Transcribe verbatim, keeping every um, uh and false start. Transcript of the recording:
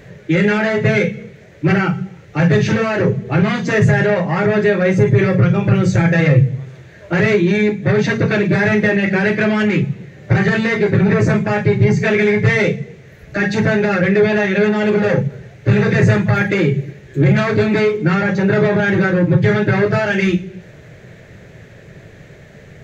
ఏనాడైతే మన అధ్యక్షుల వారు అనౌన్స్ చేశారో ఆ రోజే వైసీపీలో ప్రకంపనలు స్టార్ట్ అయ్యాయి. అరే ఈ భవిష్యత్తు కని గ్యారెంటీ అనే కార్యక్రమాన్ని ప్రజల్లోకి తెలుగుదేశం పార్టీ తీసుకెళ్ళగలిగితే ఖచ్చితంగా రెండు వేల ఇరవై నాలుగులో తెలుగుదేశం పార్టీ విన్ అవుతుంది, నారా చంద్రబాబు నాయుడు గారు ముఖ్యమంత్రి అవుతారని